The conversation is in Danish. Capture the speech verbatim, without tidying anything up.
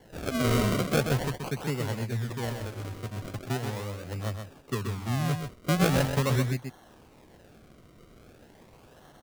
Betyder han ikke historien, hvor han har gjort det lignende. Det er meget vigtigt.